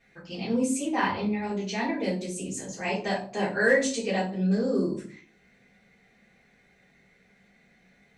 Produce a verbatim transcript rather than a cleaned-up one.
working. And we see that in neurodegenerative diseases, right? The, the urge to get up and move